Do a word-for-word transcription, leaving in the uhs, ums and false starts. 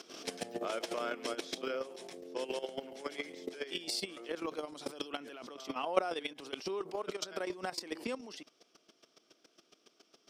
I find myself alone when each day. Y sí, es lo que vamos a hacer durante la próxima hora de Vientos del Sur, porque os he traído una selección musical.